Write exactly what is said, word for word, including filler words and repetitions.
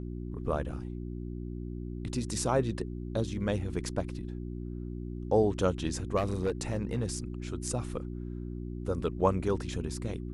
replied I. "It is decided as you may have expected. All judges had rather that ten innocent should suffer than that one guilty should escape.